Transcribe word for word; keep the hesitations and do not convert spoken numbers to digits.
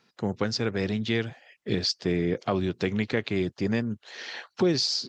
como pueden ser Behringer, este, Audio-Técnica, que tienen, pues,